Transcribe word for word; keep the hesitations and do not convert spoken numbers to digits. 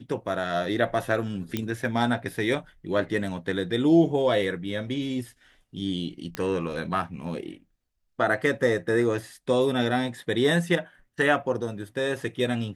para ir a pasar un fin de semana, qué sé yo, igual tienen hoteles de lujo, Airbnbs y, y todo lo demás, ¿no? Y para qué te, te digo, es toda una gran experiencia, sea por donde ustedes se quieran